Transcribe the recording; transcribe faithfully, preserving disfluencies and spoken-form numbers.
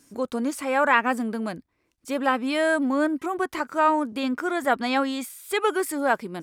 गथ'नि सायाव रागा जोंदोंमोन, जेब्ला बियो मोनफ्रोमबो थाखोआव देंखो रोजाबनायाव इसेबो गोसो होआखैमोन!